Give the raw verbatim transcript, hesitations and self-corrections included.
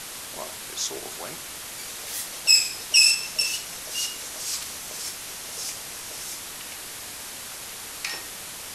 Well, it sort of went.